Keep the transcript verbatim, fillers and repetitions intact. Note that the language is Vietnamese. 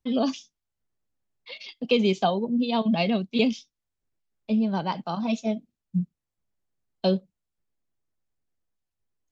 Luôn. Cái gì xấu cũng nghĩ ông đấy đầu tiên. Ê, nhưng mà bạn có hay xem? Ừ.